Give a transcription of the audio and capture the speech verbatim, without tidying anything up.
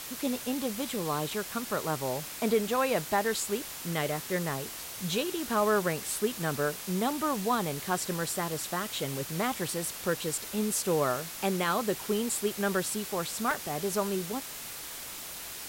you can individualize your comfort level and enjoy a better sleep night after night. J D Power ranks Sleep Number number one in customer satisfaction with mattresses purchased in-store. And now the Queen Sleep Number C four Smart Bed is only one...